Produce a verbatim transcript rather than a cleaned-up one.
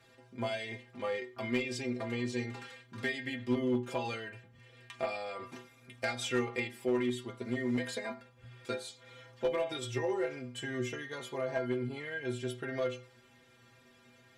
my my amazing, amazing baby blue colored um, Astro eight forties with the new mix amp. Let's open up this drawer, and to show you guys what I have in here is just pretty much